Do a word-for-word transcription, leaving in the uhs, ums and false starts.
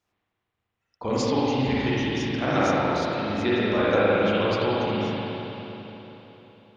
Konstruktive Kritik sieht anders aus, kritisiert den Ball dann nicht konstruktiv.